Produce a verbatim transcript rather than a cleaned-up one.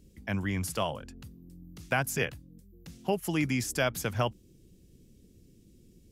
and reinstall it. That's it. Hopefully these steps have helped